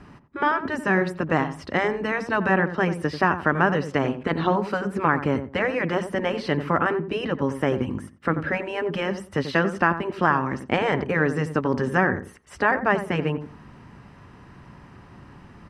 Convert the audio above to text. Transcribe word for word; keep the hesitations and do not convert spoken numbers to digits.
Mom deserves the best, and there's no better place to shop for Mother's Day than Whole Foods Market. They're your destination for unbeatable savings, from premium gifts to show-stopping flowers and irresistible desserts. Start by saving